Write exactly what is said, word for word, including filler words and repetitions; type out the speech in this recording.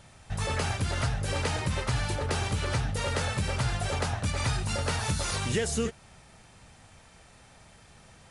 Yesu